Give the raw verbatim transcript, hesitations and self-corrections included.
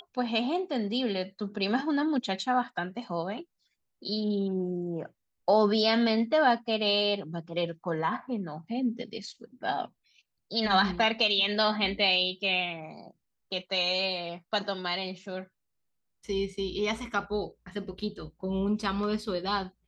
Pues es entendible, tu prima es una muchacha bastante joven y obviamente va a querer, va a querer colágeno, gente de su edad. Y no va a Ujú. estar queriendo gente ahí que, que te para tomar en short. Sí, sí, ella se escapó hace poquito con un chamo de su edad.